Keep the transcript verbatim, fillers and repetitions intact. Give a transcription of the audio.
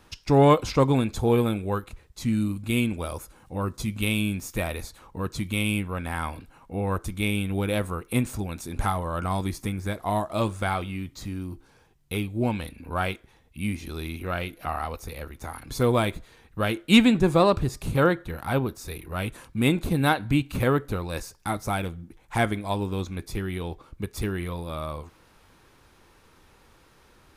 str- struggle and toil and work to gain wealth or to gain status or to gain renown or to gain whatever influence and power and all these things that are of value to a woman, right? Usually, right? Or I would say every time. So like, right? Even develop his character, I would say, right? Men cannot be characterless outside of having all of those material, material, uh,